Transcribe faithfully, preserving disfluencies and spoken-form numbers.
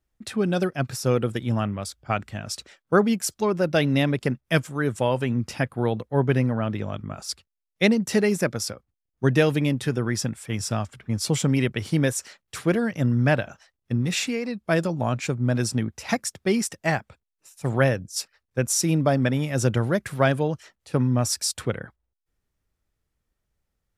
to another episode of the Elon Musk podcast, where we explore the dynamic and ever-evolving tech world orbiting around Elon Musk. And in today's episode, we're delving into the recent face-off between social media behemoths Twitter and Meta, initiated by the launch of Meta's new text-based app, Threads, that's seen by many as a direct rival to Musk's Twitter.